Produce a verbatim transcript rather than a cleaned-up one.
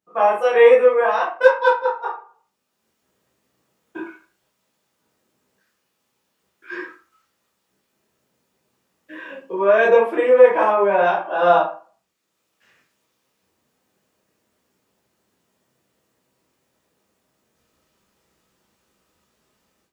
पैसा नहीं दूंगा। मैं तो फ्री में खाऊंगा। हाँ